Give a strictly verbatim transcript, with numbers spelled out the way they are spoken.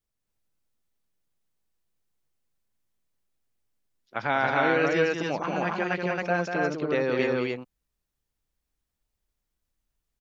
Ajá, ajá, y ahora sí, ahora sí, es como, ah, ¿qué onda, qué onda, cómo estás? Qué bueno que te ha ido bien.